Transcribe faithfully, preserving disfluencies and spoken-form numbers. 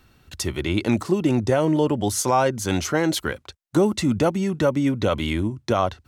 activity, including downloadable slides and transcript, go to w w w dot